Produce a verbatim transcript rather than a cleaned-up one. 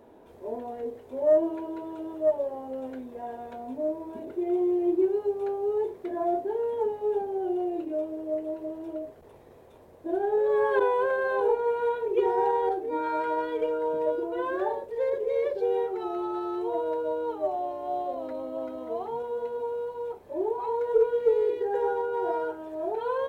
Ой, твоя мучают, страдают, там я знаю, братцы, ничего. Ой, да,